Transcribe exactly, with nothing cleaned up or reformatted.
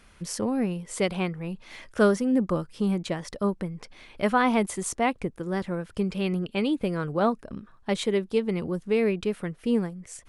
"I'm sorry," said Henry, closing the book he had just opened. "If I had suspected the letter of containing anything unwelcome, I should have given it with very different feelings.